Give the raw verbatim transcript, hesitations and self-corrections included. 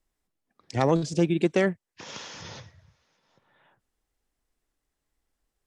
How long does it take you to get there?